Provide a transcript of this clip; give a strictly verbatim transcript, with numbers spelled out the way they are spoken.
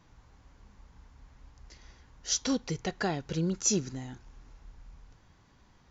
что ты такая примитивная